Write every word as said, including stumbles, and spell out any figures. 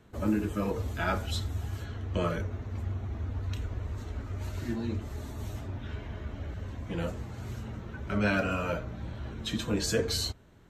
Underdeveloped abs, but pretty lean. You know, I'm at uh, two twenty-six.